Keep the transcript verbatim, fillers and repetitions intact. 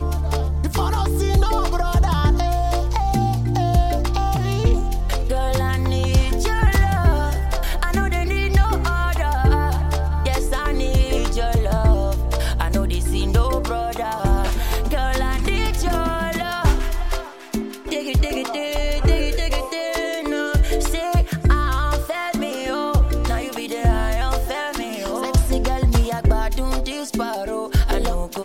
If I don't see no brother, eh, eh, eh, eh. Girl, I need your love. I know they need no other. Yes, I need your love. I know they see no brother. Girl, I need your love. Dig it, dig it, dig, dig it, dig it, dig. No, say I don't feel me, oh. Now you be there, I don't feel me, oh. Sexy girl, me I bad do this paro. I don't go.